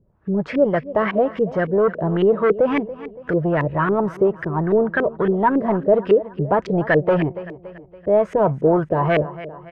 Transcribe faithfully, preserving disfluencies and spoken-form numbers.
मुझे लगता है कि जब लोग अमीर होते हैं तो वे आराम से कानून का उल्लंघन करके बच निकलते हैं। पैसा बोलता है।